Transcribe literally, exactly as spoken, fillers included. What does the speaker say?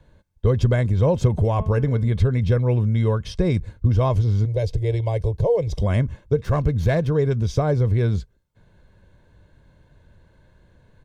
Deutsche Bank is also cooperating with the Attorney General of New York State, whose office is investigating Michael Cohen's claim that Trump exaggerated the size of his